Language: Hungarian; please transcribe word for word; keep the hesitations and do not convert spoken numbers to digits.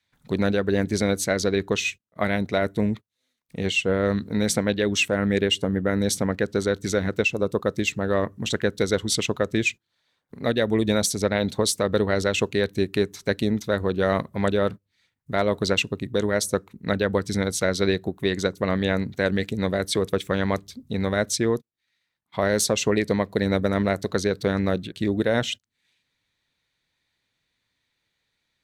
hogy nagyjából ilyen tizenöt százalékos arányt látunk, és uh, néztem egy é u-s felmérést, amiben néztem a kétezer-tizenhetes adatokat is, meg a, most a kétezer-húszasokat is. Nagyjából ugyanezt az arányt hozta a beruházások értékét tekintve, hogy a, a magyar vállalkozások, akik beruháztak, nagyjából tizenöt százalékuk végzett valamilyen termékinnovációt vagy folyamat innovációt. Ha ezt hasonlítom, akkor én ebben nem látok azért olyan nagy kiugrást.